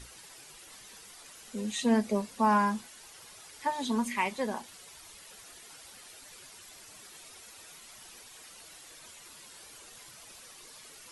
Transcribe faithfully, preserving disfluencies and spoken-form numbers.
辐射的话，它是什么材质的？